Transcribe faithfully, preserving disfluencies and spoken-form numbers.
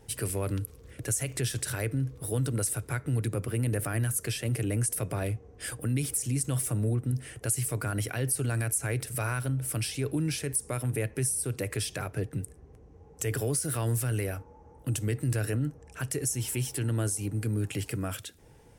geworden. Das hektische Treiben rund um das Verpacken und Überbringen der Weihnachtsgeschenke längst vorbei. Und nichts ließ noch vermuten, dass sich vor gar nicht allzu langer Zeit Waren von schier unschätzbarem Wert bis zur Decke stapelten. Der große Raum war leer und mitten darin hatte es sich Wichtel Nummer sieben gemütlich gemacht.